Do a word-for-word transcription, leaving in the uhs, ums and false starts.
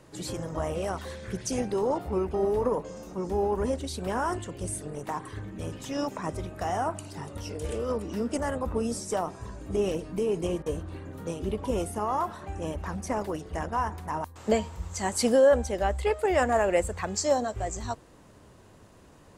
주시는 거예요. 빗질도 골고루 골고루 해주시면 좋겠습니다. 네, 쭉 봐드릴까요? 자, 쭉 윤기 나는 거 보이시죠? 네, 네, 네, 네. 네, 이렇게 해서 네, 방치하고 있다가 나와. 네, 자, 지금 제가 트리플 연화라 그래서 담수 연화까지 하고